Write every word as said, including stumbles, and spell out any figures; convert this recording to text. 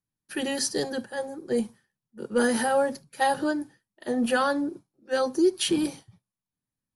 Produced independently by Howard Kaplan and John Baldecchi.